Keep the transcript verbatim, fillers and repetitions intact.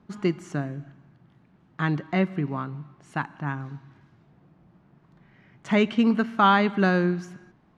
did so, and everyone sat down. Taking the five loaves